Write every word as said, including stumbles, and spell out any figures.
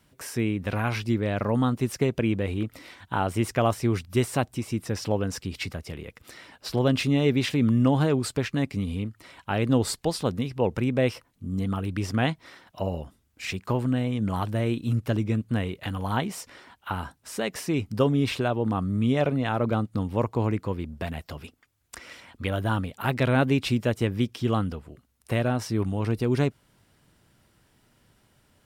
si dráždivé romantické príbehy a získala si už desaťtisíce slovenských čitatieliek. V slovenčine jej vyšli mnohé úspešné knihy a jednou z posledných bol príbeh Nemali by sme o šikovnej, mladej, inteligentnej Annalise a sexy, domýšľavom a mierne arogantnom workoholikovi Bennettovi. Milé dámy, ak rady čítate Vicky Landovú, teraz ju môžete už aj